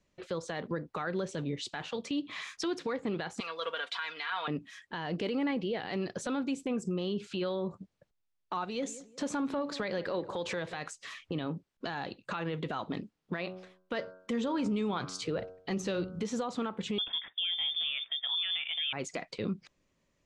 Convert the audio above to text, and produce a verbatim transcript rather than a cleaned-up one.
Phil said, regardless of your specialty. So it's worth investing a little bit of time now and uh, getting an idea. And some of these things may feel obvious to some folks, right? Like, oh, culture affects, you know, uh, cognitive development, right? But there's always nuance to it. And so this is also an opportunity to get to.